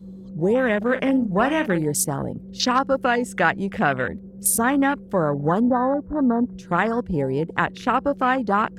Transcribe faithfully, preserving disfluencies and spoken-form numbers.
Wherever and whatever you're selling, Shopify's got you covered. Sign up for a one dollar per month trial period at shopify dot